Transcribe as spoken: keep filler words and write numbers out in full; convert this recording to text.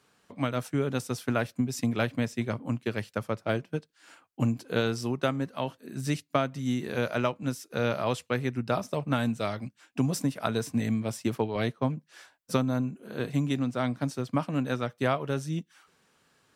mal dafür, dass das vielleicht ein bisschen gleichmäßiger und gerechter verteilt wird und äh, so damit auch sichtbar die äh, Erlaubnis äh, ausspreche, du darfst auch Nein sagen. Du musst nicht alles nehmen, was hier vorbeikommt, sondern äh, hingehen und sagen, kannst du das machen? Und er sagt ja oder sie.